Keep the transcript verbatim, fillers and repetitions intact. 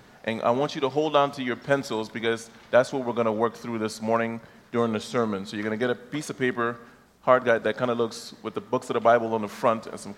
And I want you to hold on to your pencils because that's what we're going to work through this morning during the sermon. So you're going to get a piece of paper, hard guide, that kind of looks with the books of the Bible on the front and some